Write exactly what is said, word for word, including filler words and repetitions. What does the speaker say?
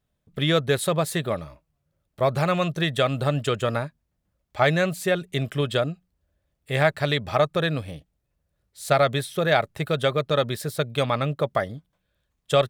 ପ୍ରିୟ ଦେଶବାସୀଗଣ, ପ୍ରଧାନମନ୍ତ୍ରୀ ଜନଧନ ଯୋଜନା, ଫାଇନାନ୍ସିଆଲ ଇନକ୍ଲୁଜନ, ଏହା ଖାଲି ଭାରତରେ ନୁହେଁ, ସାରା ବିଶ୍ୱରେ ଆର୍ଥିକ ଜଗତର ବିଶେଷଜ୍ଞମାନଙ୍କ ପାଇଁ ଚର୍ଚ୍ଚାର